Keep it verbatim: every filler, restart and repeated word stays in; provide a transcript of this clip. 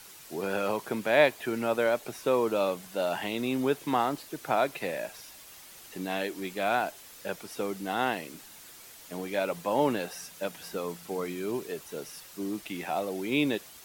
Welcome back to another episode of the Hanging with Monster podcast. Tonight we got episode nine, and we got a bonus episode for you. It's a spooky Halloween